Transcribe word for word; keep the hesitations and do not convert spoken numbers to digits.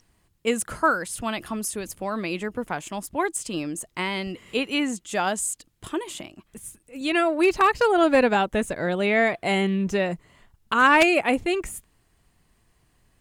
is cursed when it comes to its four major professional sports teams, and it is just punishing. You know, we talked a little bit about this earlier, and uh, I I think